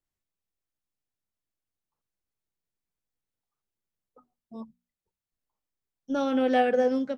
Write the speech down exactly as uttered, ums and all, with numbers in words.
No, no, no, la verdad nunca